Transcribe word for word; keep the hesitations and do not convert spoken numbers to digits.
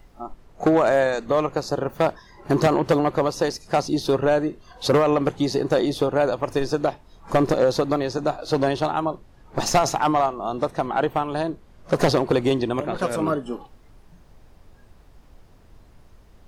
kuwa doolarka sarrifa intaan u tagno kaba sayska kaas ii soo raadi sarwaal lambarkiisa inta ii soo raadi afartan iyo saddex soddon iyo saddex soddon iyo shan amal wax saas amal aan dadka macrifaan lahayn dadkaas aan kala geen jirnay markaan Soomaali joogto